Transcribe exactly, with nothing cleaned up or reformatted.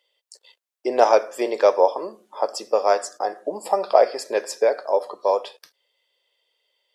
Innerhalb weniger Wochen hat sie bereits ein umfangreiches Netzwerk aufgebaut.